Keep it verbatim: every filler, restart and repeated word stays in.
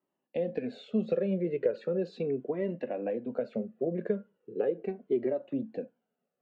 Entre sus reivindicaciones se encuentra la educación pública, laica y gratuita.